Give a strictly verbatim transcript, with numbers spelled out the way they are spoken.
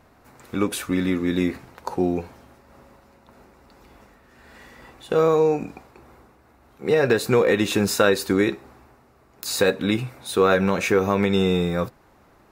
It looks really really cool. So yeah, there's no edition size to it, sadly, so I'm not sure how many of